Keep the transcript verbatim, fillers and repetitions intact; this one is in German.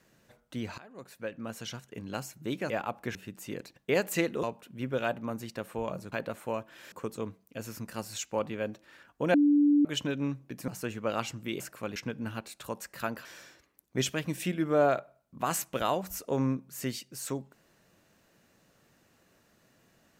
Die Hyrox-Weltmeisterschaft in Las Vegas er abgefiziert. Er erzählt überhaupt, wie bereitet man sich davor, also halt davor. Kurzum, es ist ein krasses Sportevent. Und er hat geschnitten, beziehungsweise euch überraschend, wie er es geschnitten hat, trotz Krankheit. Wir sprechen viel über, was braucht es, um sich so